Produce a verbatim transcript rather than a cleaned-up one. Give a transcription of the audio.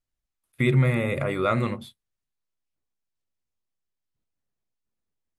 firme ayudándonos.